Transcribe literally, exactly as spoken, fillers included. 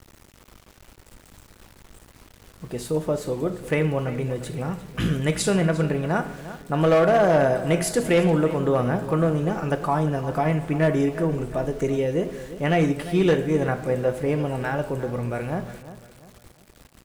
Okay, so far so good. frame one அப்படினு வெச்சுக்கலாம். Next வந்து என்ன பண்றீங்கன்னா நம்மளோட நெக்ஸ்ட் ஃப்ரேம் உள்ள கொண்டு வாங்க. கொண்டு வந்தீங்கன்னா அந்த காயின் அந்த காயின் பின்னாடி இருக்கு, உங்களுக்கு பார்த்தா தெரியாது ஏன்னா இது கீழ இருக்கு. இத நான் இப்ப இந்த ஃப்ரேமை நான் மேலே கொண்டு போறேன் பாருங்க.